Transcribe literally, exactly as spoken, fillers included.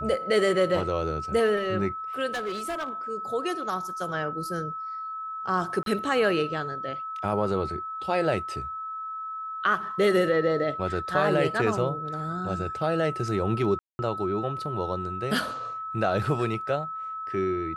네, 네네네네. 맞아, 맞아, 맞아. 네네. 근데 그런 다음에 이 사람 그 거기에도 나왔었잖아요. 무슨 아, 그 뱀파이어 얘기하는데. 아, 맞아, 맞아. 트와일라이트. 아, 네네네네네. 맞아, 아, 얘가 트와일라이트에서 맞아, 나오는구나. 트와일라이트에서 연기 못한다고 욕 엄청 먹었는데 근데 알고 보니까 그